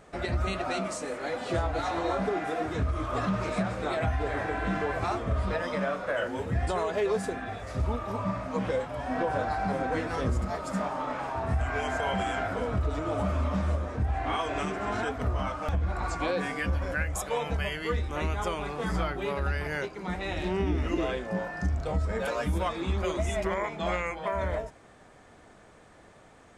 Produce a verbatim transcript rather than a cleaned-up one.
I'm getting paid to babysit, right? Yeah, but you better get out there. Huh? Better get out there. No, no, hey, listen. Who, who? Okay, go ahead. Go ahead. Wait, wait. He wants all the info. Because you know what? I don't know. Shit for five hundred. It's good. You get the drinks going, baby. I'm gonna tell him what I'm talking about right here. Taking my hand. Like, don't say that. Like, fucking cool.